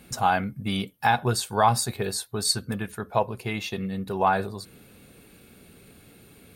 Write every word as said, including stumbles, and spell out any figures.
time, the Atlas Rossicus was submitted for publication in Delisle's